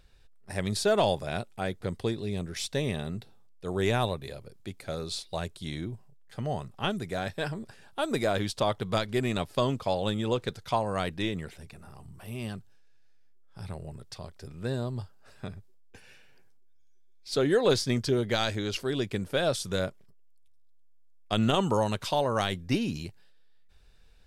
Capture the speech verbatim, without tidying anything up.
Having said all that, I completely understand the reality of it because, like you, come on, I'm the guy. I'm, I'm the guy who's talked about getting a phone call, and you look at the caller I D, and you're thinking, "Oh man, I don't want to talk to them." So you're listening to a guy who has freely confessed that a number on a caller I D